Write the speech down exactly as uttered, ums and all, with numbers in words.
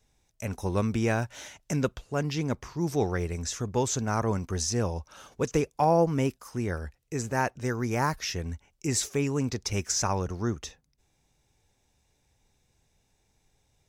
In Colombia, and the plunging approval ratings for Bolsonaro in Brazil, what they all make clear is that their reaction is failing to take solid root.